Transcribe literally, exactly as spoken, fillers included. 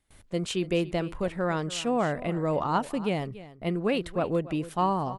Then she bade them put her on shore and row off again, and wait what would befall.